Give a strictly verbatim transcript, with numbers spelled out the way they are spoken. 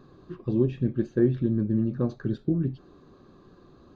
озвученный представителями Доминиканской Республики.